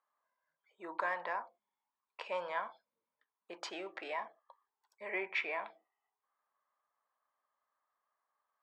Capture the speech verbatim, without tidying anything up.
Uganda, Kenya, Ethiopia, Eritrea.